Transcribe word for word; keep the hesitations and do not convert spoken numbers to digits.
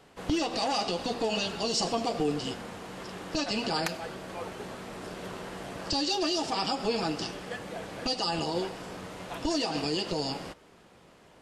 呢個九十度鞠躬咧，我就十分不滿意。因為點解咧？就係因為呢個飯盒會嘅問題。喂，大佬，嗰個又唔係一個